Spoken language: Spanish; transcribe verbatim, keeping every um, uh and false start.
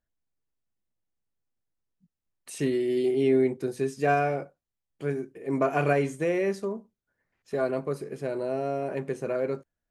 Sí, y entonces ya, pues en ba- a raíz de eso, se van a, pues, se van a empezar a ver